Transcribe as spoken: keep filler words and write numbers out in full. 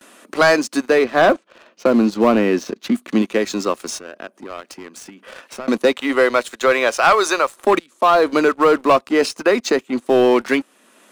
plans did they have? Simon Zwane is Chief Communications Officer at the R T M C. Simon, thank you very much for joining us. I was in a forty-five minute roadblock yesterday checking for drink